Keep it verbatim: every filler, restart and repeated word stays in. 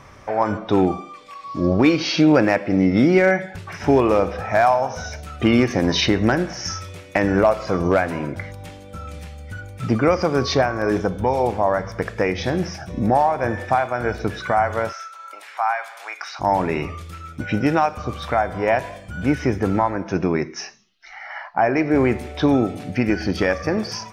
I want to wish you an happy new year, full of health, peace and achievements, and lots of running. The growth of the channel is above our expectations, more than five hundred subscribers in five weeks only. If you did not subscribe yet, this is the moment to do it. I leave you with two video suggestions.